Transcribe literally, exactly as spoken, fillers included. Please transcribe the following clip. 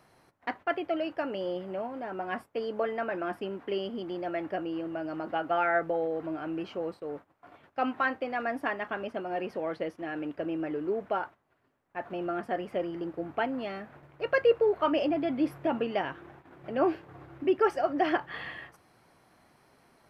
At pati tuloy kami 'no, na mga stable naman, mga simple, hindi naman kami yung mga magagarbo, mga ambisyoso. Kampante naman sana kami sa mga resources namin, kami malulupa at may mga sari-sariling kumpanya. Eh pati po kami eh nadadistabila, ano? Because of the